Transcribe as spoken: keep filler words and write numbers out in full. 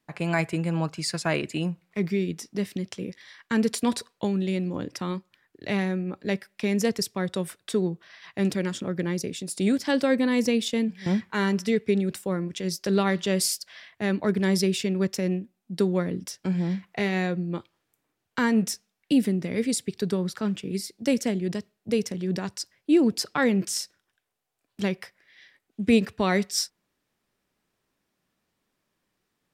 lacking, I think, in Maltese society. Agreed, definitely. And it's not only in Malta. Um, like K N Z is part of two international organizations, the Youth Health Organization mm-hmm. and the European Youth Forum, which is the largest um, organization within the world. Mm-hmm. Um, and even there, if you speak to those countries, they tell you that they tell you that youth aren't like being part